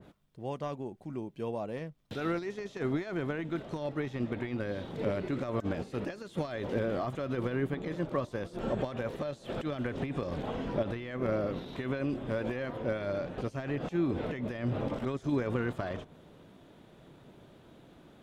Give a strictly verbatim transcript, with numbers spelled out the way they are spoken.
The relationship, we have a very good cooperation between the uh, two governments. So that is why uh, after the verification process, about the first two hundred people, uh, they have uh, given, uh, they have uh, decided to take them, those who were verified.